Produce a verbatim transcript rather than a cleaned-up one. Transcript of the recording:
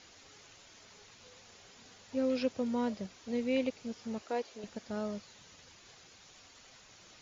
Я уже помада, на велике на самокате не каталась.